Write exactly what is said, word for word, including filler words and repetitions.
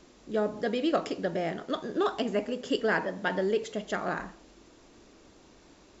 your the baby got kick the bear or not not not exactly kick lah the but the leg stretch out lah